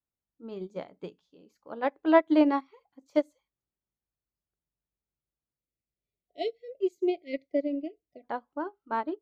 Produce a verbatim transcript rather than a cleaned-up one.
मिल जाए। देखिए इसको अलट-पलट लेना है अच्छे से। अब हम इसमें ऐड करेंगे कटा हुआ बारीक